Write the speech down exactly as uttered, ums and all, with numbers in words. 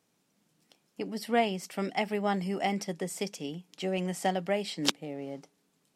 It was raised from everyone who entered the city during the celebration period.